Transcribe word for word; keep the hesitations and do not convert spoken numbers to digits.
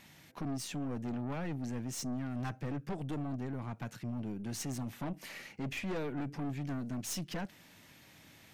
commission des lois et vous avez signé un appel pour demander le rapatriement de, de ces enfants. Et puis, euh, le point de vue d'un, d'un psychiatre.